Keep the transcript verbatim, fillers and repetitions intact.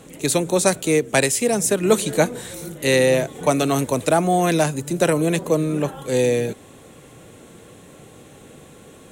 que son cosas que parecieran ser lógicas eh, cuando nos encontramos en las distintas reuniones con los... Eh,